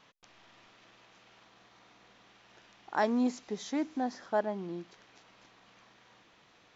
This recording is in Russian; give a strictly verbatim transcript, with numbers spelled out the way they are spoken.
они спешит нас хоронить